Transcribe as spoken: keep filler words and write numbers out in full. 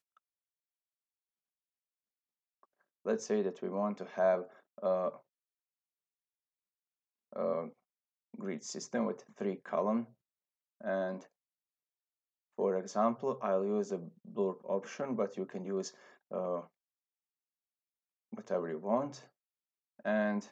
Let's say that we want to have a, a grid system with three columns, and for example I'll use a blurb option, but you can use uh, whatever you want. And